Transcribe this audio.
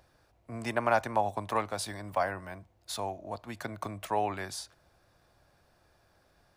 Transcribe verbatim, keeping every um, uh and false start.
Hindi naman natin makokontrol kasi yung environment. So what we can control is